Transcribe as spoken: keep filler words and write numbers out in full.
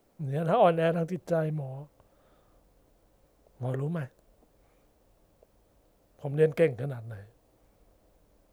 เนี่ยถ้าอ่อนแอทางจิตใจหมอหมอรู้ไหมผมเรียนเก่งขนาดไหน